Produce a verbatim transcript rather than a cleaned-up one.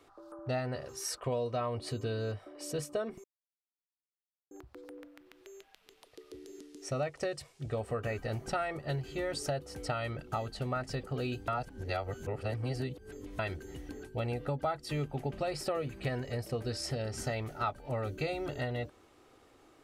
Then scroll down to the system. Select it, go for date and time, and here set time automatically at the hour music time. When you go back to your Google Play Store, you can install this uh, same app or a game, and it